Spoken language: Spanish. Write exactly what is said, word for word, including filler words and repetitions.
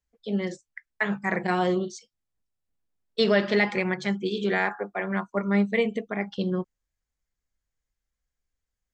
que no es tan cargado de dulce. Igual que la crema chantilly, yo la preparo de una forma diferente para que no